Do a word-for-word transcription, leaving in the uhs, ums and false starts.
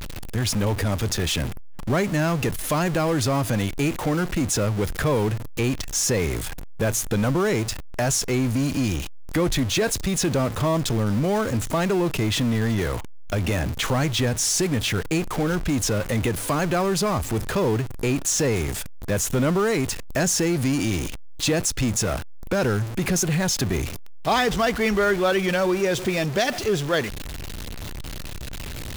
There's no competition. Right now, get five dollars off any eight-corner pizza with code eight save. That's the number eight, S A V E. Go to jets pizza dot com to learn more and find a location near you. Again, try Jet's signature eight-corner pizza and get five dollars off with code eight save. That's the number eight, S A V E. Jet's Pizza. Better because it has to be. Hi, it's Mike Greenberg letting you know E S P N Bet is ready.